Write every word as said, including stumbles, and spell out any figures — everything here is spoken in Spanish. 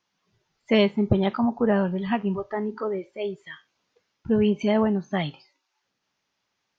Se desempeña como curador del Jardín Botánico de Ezeiza, provincia de Buenos Aires.